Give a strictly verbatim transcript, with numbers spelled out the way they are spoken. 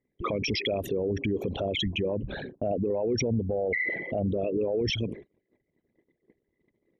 council staff, they always do a fantastic job. Uh, they're always on the ball, and uh, they always have